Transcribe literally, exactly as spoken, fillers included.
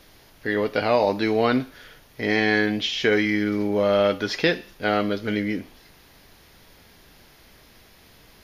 Figure what the hell, I'll do one and show you uh, this kit. Um, as many of you